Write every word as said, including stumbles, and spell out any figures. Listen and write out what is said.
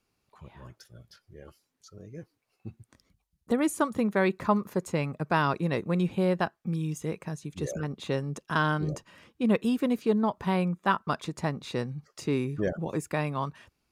quite yeah. liked that. Yeah. So there you go. There is something very comforting about, you know, when you hear that music, as you've just yeah. mentioned, and, yeah. you know, even if you're not paying that much attention to yeah. what is going on,